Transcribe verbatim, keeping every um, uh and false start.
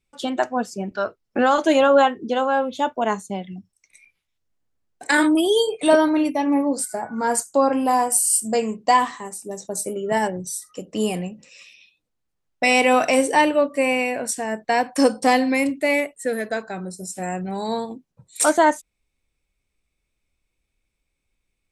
Ochenta por ciento. Lo otro yo lo voy a, yo lo voy a luchar por hacerlo. A mí lo de militar me gusta más por las ventajas, las facilidades que tiene, pero es algo que, o sea, está totalmente sujeto a cambios, o sea, no. O sea,